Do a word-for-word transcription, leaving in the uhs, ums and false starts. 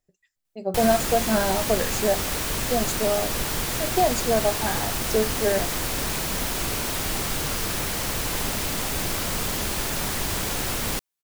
那个公交车上啊，或者是电车。那电车的话，就是